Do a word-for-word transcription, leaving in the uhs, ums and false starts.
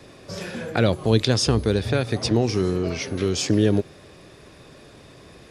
Alors, pour éclaircir un peu l'affaire, effectivement, je, je me suis mis à mon